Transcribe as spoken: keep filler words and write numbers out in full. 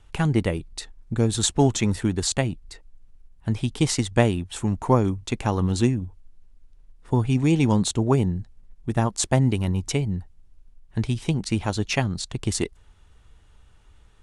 Candidate goes a-sporting through the state, and he kisses babes from Quo to Kalamazoo, for he really wants to win without spending any tin, and he thinks he has a chance to kiss it.